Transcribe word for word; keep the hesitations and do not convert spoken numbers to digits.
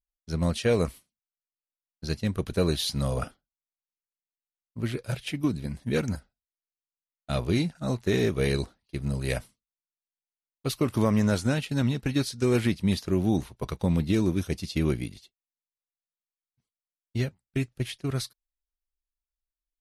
Замолчала, затем попыталась снова. «Вы же Арчи Гудвин, верно?» «А вы Алтея Вейл», — кивнул я. «Поскольку вам не назначено, мне придется доложить мистеру Вулфу, по какому делу вы хотите его видеть». «Я предпочту рассказать».